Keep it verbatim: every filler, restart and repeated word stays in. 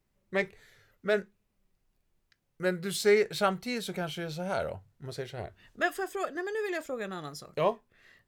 Men, men, men du säger, samtidigt så kanske det är så här då. Om man säger så här. Men får jag fråga, nej men nu vill jag fråga en annan sak. Ja.